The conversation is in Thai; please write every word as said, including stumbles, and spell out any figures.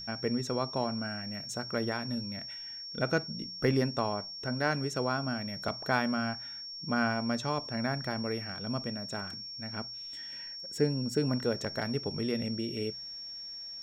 เป็นวิศวกรมาเนี่ยสักระยะหนึ่งเนี่ยแล้วก็ไปเรียนต่อทางด้านวิศวะมาเนี่ยกลับกลายมามามาชอบทางด้านการบริหารแล้วมาเป็นอาจารย์นะครับซึ่งซึ่งมันเกิดจากการที่ผมไปเรียน เอ็ม บี เอ